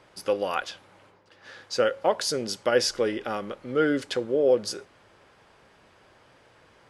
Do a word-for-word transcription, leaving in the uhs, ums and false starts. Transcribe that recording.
the light. So auxins basically um, move towards